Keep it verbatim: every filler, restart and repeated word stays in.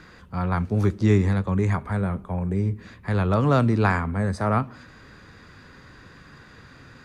à, làm công việc gì, hay là còn đi học, hay là còn đi hay là lớn lên đi làm, hay là sau đó.